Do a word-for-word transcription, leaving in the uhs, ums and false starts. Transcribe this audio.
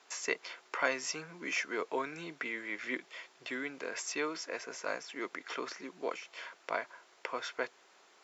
said pricing, which will only be reviewed during the sales exercise, will be closely watched by prospective